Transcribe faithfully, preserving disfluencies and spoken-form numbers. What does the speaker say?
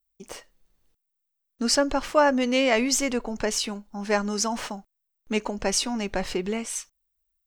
Nous sommes parfois amenés à user de compassion envers nos enfants, mais compassion n'est pas faiblesse.